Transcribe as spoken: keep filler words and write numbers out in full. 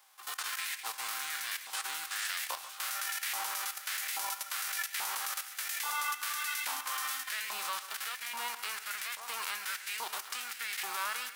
Venivo op dat moment in verwachting en beviel op tien februari